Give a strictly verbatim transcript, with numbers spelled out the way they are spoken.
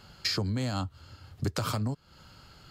שומע בתחנות